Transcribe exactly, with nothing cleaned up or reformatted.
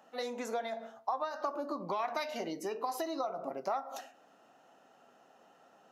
Increase गर्ने। अब तपाईको गर्दाखेरि चाहिँ कसरी गर्नु पर्यो त